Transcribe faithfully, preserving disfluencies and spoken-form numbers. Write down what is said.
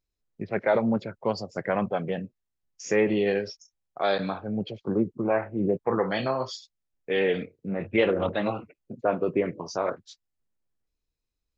Y sacaron muchas cosas, sacaron también series, además de muchas películas, y yo por lo menos eh, me pierdo, no tengo tanto tiempo, ¿sabes?